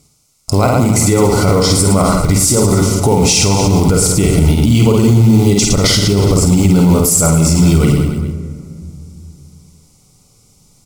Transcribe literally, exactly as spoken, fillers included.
Латник сделал хороший замах, присел рывком, щелкнул доспехами, и его длинный меч прошипел по-змеиному над самой землей.